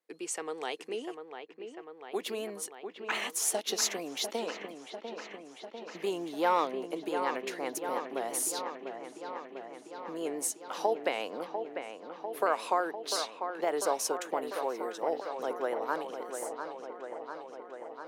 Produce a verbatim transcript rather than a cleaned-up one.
It would be someone like me, which means that's such a strange thing, being young and being on a transplant list means hoping for a heart that is also twenty-four years old, like Leilani is.